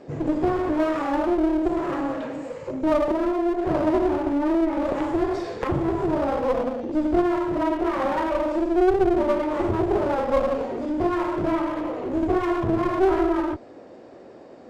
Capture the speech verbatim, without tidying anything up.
Ketika telah awal pencerahan, diagram perkembangan dari asas asas logo. Jika telah awal justru perkembangan asas logo. Jika telah jika telah